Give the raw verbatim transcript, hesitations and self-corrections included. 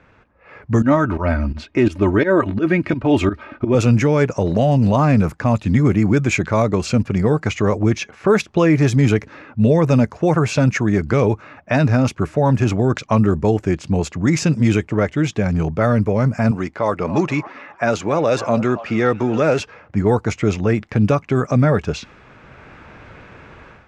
Bernard Rands is the rare living composer who has enjoyed a long line of continuity with the Chicago Symphony Orchestra, which first played his music more than a quarter century ago and has performed his works under both its most recent music directors, Daniel Barenboim and Riccardo Muti, as well as under Pierre Boulez, the orchestra's late conductor emeritus.